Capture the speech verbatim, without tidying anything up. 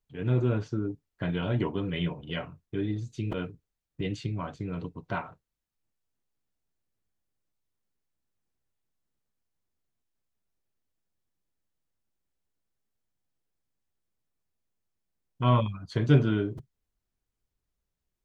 觉得那个真的是感觉好像有跟没有一样，尤其是金额年轻嘛，金额都不大。那前阵子